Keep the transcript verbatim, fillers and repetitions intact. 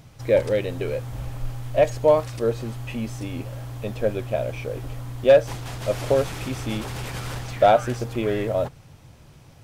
Let's get right into it. Xbox versus P C in terms of Counter-Strike. Yes, of course P C is vastly superior on